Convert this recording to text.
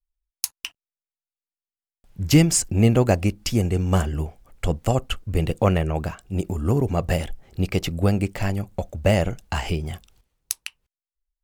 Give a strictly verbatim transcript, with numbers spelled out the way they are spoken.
James nindoga gi tiende malo, to dhot bende onenoga ni oloro maber nikech gweng'gi kanyo ok ber ahinya.